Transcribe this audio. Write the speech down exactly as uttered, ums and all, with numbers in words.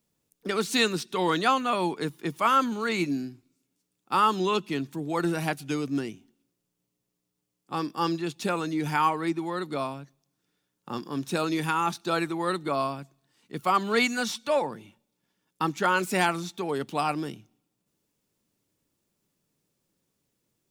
it was seeing the story. And y'all know if, if I'm reading, I'm looking for what does it have to do with me. I'm, I'm just telling you how I read the Word of God. I'm, I'm telling you how I study the Word of God. If I'm reading a story, I'm trying to see how does the story apply to me.